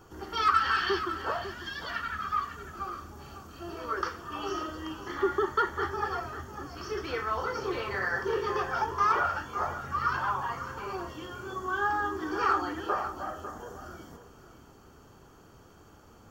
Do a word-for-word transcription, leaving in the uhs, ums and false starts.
She should be a roller skater.